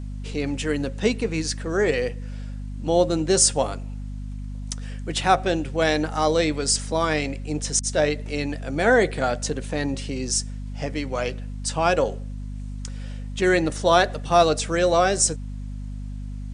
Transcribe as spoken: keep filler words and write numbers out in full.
him during the peak of his career more than this one, which happened when Ali was flying interstate in America to defend his heavyweight title. During the flight, the pilots realized that